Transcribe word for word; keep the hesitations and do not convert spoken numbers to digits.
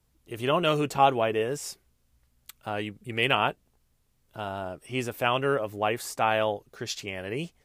if you don't know who Todd White is, uh, you, you may not. Uh, he's a founder of Lifestyle Christianity.